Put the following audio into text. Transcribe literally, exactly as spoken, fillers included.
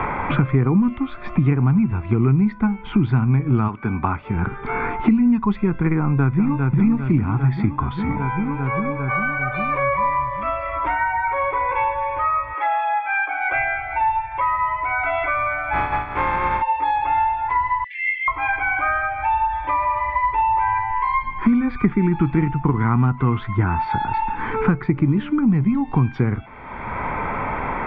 Ψαφιερώματος στη Γερμανίδα βιολονίστα Σουζάνε Λάουτενμπάχερ, χίλια εννιακόσια τριάντα δύο με δύο χιλιάδες είκοσι. Φίλες και φίλοι του τρίτου προγράμματος, γεια σας. Θα ξεκινήσουμε με δύο κοντσέρτ